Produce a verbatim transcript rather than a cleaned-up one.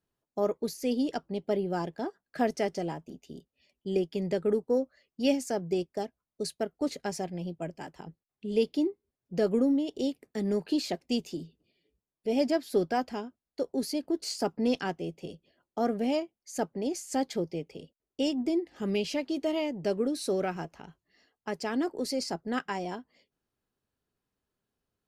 और उससे ही अपने परिवार का खर्चा चलाती थी। लेकिन दगड़ू को यह सब देखकर उस पर कुछ असर नहीं पड़ता था। लेकिन दगड़ू में एक अनोखी शक्ति थी। वह जब सोता था तो उसे कुछ सपने आते थे और वह सपने सच होते थे। एक दिन हमेशा की तरह दगड़ू सो रहा था। अचानक उसे सपना आया